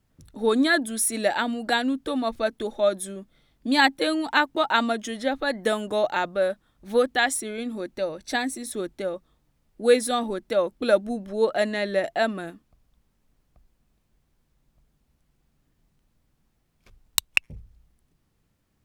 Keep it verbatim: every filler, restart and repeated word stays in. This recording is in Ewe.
Ho nye du si le Amuganutome ƒe toxɔdzu. Miate ŋu akpɔ amedzrodzeƒe deŋgɔwo abe Volta Serene Hotel, Chances Hotel, Waison Hotel kple bubuwo ene le eme.